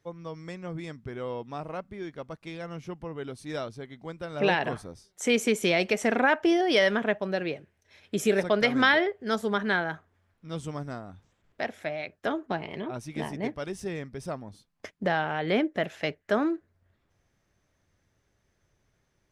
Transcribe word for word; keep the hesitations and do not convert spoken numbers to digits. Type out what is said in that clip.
respondo menos bien, pero más rápido y capaz que gano yo por velocidad. O sea que cuentan las claro. dos cosas. Sí, sí, sí. Hay que ser rápido y además responder bien. Y si respondes mal, no sumas nada. No sumas nada. Perfecto. Bueno. Así que dale. Si te parece, empezamos. Dale, perfecto.